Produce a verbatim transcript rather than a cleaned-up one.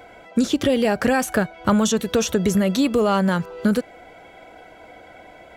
Нехитрая ли окраска, а может и то, что без ноги была она, но до